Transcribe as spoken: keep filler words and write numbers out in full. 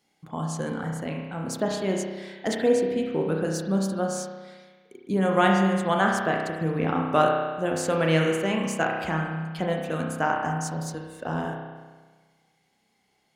important, I think, um, especially as, as creative people, because most of us, you know, writing is one aspect of who we are, but there are so many other things that can can influence that and sort of uh,